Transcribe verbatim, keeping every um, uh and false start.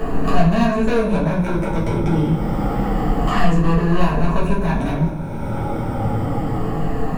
แต่แม่ไม่เคยเห็นมันดีปกติดีใครจะไปรู้ล่ะว่าเขาคิดแบบนั้น